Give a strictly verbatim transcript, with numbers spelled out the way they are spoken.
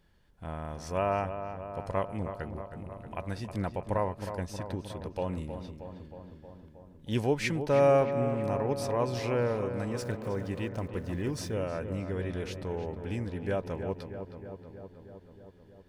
за поправ... ну, как бы, относительно поправок в Конституцию, дополнений. И, в общем-то, народ сразу же на несколько лагерей там поделился. Одни говорили, что, блин, ребята, вот